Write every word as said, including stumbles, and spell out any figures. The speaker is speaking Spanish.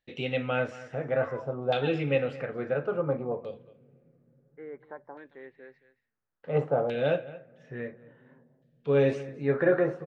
Que tiene más grasas saludables y menos carbohidratos, ¿o me equivoco? Exactamente, ese es. Esta, ¿verdad? Sí. Pues yo creo que es